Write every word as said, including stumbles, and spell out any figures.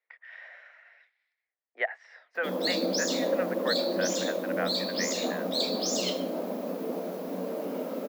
Yes. So, Nate, this season of the Course in Session has been about innovation.